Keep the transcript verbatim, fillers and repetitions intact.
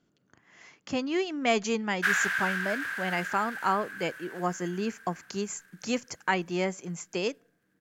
Can you imagine my disappointment when I found out that it was a lift of gift ideas instead?